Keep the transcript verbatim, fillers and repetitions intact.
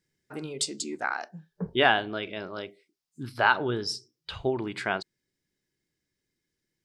avenue to do that. Yeah, and like and like that was totally trans